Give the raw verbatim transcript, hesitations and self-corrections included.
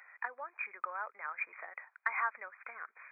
I want you to go out now, she said. I have no stamps.